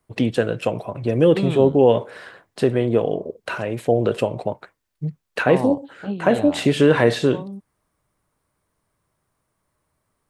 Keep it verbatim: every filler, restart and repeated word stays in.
地震的状况，也没有听说嗯，过这边有台风的状况。嗯台风，哦，哎台风其呀，实还是台风，